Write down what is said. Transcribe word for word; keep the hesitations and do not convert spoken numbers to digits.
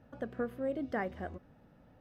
The perforated die cut